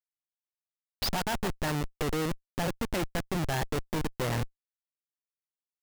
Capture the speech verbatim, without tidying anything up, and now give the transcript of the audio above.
Zaragotan ere tarteka izaten da ezustean.